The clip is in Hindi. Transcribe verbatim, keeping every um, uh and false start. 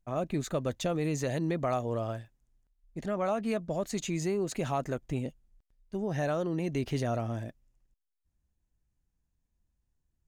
कहा कि उसका बच्चा मेरे जहन में बड़ा हो रहा है, इतना बड़ा कि अब बहुत सी चीज़ें उसके हाथ लगती हैं, तो वो हैरान उन्हें देखे जा रहा है।